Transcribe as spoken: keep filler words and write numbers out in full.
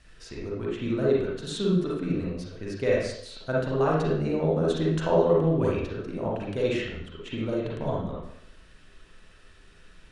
scene with which he laboured to soothe the feelings of his guests, and to lighten the almost intolerable weight of the obligations which he laid upon them.